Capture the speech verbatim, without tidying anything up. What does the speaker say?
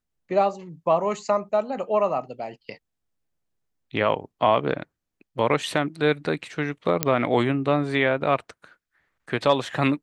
Biraz varoş semt derler ya, oralarda belki. Ya abi, varoş semtlerdeki çocuklar da hani oyundan ziyade artık kötü alışkanlık